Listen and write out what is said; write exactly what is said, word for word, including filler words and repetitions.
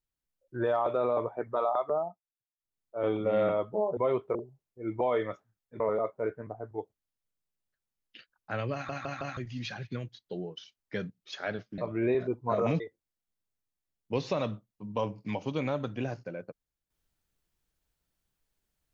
ليه عضلة بحب ألعبها؟ امم الباي باي والتراي. الباي مثلا، الباي أكتر اتنين بحبه. انا بقى دي مش عارف ليه ما بتتطورش بجد، مش عارف ليه. طب ليه آه، بتمرن ممكن. إيه؟ بص انا ب- ب- المفروض ان انا بديلها الثلاثه.